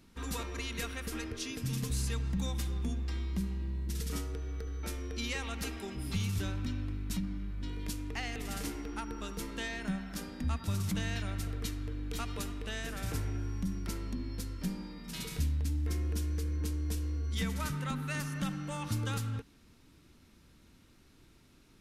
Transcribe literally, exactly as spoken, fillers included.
Lua brilha refletindo no seu corpo e ela me convida. Ela, a pantera, a pantera, a pantera. E eu através da porta